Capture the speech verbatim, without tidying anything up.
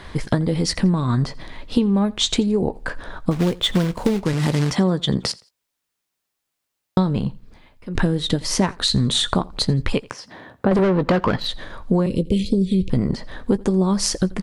with under his command, he marched to York, of which when Colgrin had intelligence, army, composed of Saxons, Scots, and Picts, by the river Douglas, where a battle happened, with the loss of the